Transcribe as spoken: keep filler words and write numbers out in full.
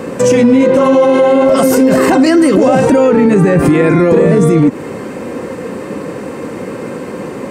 Chinito. Así, cuatro rines de fierro. Tres